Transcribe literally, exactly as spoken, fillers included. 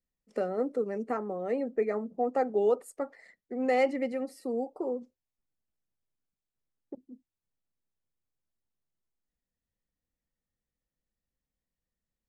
tanto, mesmo tamanho, pegar um conta-gotas para, né, dividir um suco.